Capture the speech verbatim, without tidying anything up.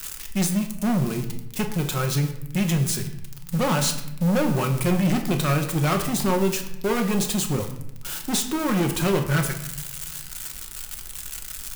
is the only hypnotizing agency. Thus, no one can be hypnotized without his knowledge or against his will. The story of telepathic